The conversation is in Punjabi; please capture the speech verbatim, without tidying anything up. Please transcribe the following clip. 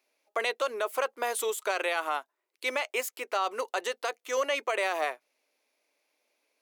ਆਪਣੇ ਤੋਂ ਨਫ਼ਰਤ ਮਹਿਸੂਸ ਕਰ ਰਿਹਾ ਹਾਂ ਕਿ ਮੈਂ ਇਸ ਕਿਤਾਬ ਨੂੰ ਅਜੇ ਤੱਕ ਕਿਉਂ ਨਹੀਂ ਪੜ੍ਹਿਆ ਹੈ।